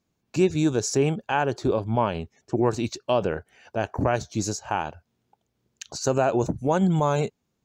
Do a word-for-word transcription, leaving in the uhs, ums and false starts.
give you the same attitude of mind towards each other that Christ Jesus had, so that with one mind